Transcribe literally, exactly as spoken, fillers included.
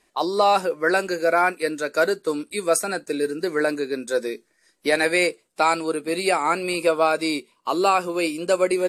அல்லாஹ் விளங்குகிறான் என்ற கருத்தும் இவ்வசனத்திலிருந்து விளங்குகின்றது. எனவே தான் ஒரு பெரிய ஆன்மீகவாதி, அல்லாஹுவை இந்த வடிவத்தில்